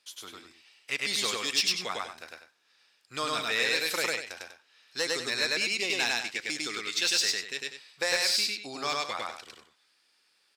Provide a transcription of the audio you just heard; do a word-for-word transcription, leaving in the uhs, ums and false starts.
Episodio cinquanta. Non avere fretta. Leggo nella Bibbia in Atti capitolo diciassette, versi uno a quattro.